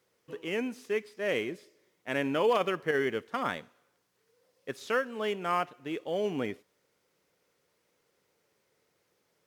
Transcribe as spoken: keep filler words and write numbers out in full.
in six days and in no other period of time. It's certainly not the only